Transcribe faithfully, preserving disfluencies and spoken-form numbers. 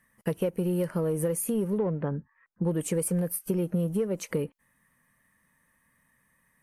как я переехала из России в Лондон, будучи восемнадцатилетней девочкой,